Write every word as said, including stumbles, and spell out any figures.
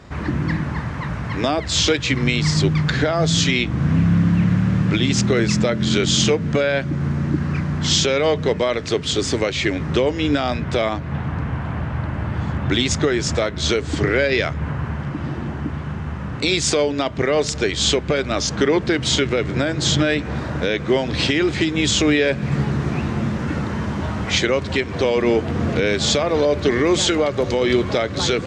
Na trzecim miejscu Kashi. Blisko jest także Chopin. Szeroko bardzo przesuwa się Dominanta. Blisko jest także Freya. I są na prostej Chopina skróty przy wewnętrznej. Gon Hill finiszuje. Środkiem toru Charlotte ruszyła do boju także w